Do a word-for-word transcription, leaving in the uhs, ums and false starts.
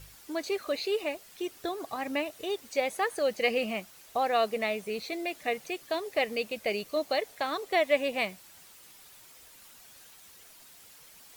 मुझे खुशी है कि तुम और मैं एक जैसा सोच रहे हैं और ऑर्गेनाइजेशन में खर्चे कम करने के तरीकों पर काम कर रहे हैं।